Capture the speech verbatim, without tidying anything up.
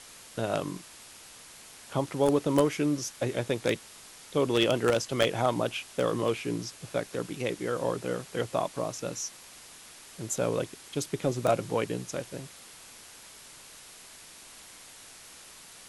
um, comfortable with emotions, I, I think they totally underestimate how much their emotions affect their behavior or their, their thought process. And so, like, just because of that avoidance, I think.